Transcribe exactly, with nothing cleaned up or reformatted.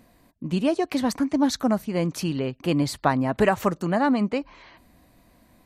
Diría yo que es bastante más conocida en Chile que en España, pero afortunadamente